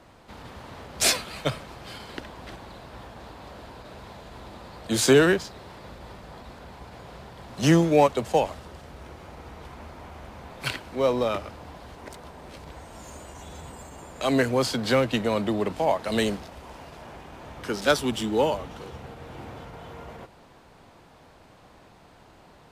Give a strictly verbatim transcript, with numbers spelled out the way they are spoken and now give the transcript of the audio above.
You serious? You want the part? Well, uh... I mean, what's a junkie gonna do with a park? I mean, because that's what you are.